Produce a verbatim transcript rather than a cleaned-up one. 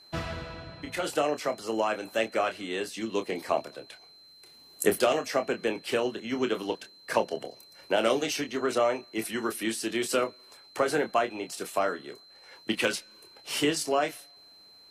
Because Donald Trump is alive, and thank God he is, you look incompetent. If Donald Trump had been killed, you would have looked culpable. Not only should you resign, if you refuse to do so, President Biden needs to fire you. Because his life